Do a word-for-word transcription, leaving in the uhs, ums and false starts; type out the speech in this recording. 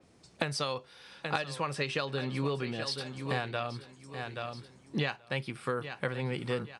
And so, and I so, just want to say, Sheldon, you will be missed. Sheldon, you will and, um, and, um, yeah, thank you for yeah, everything that you did. Yeah.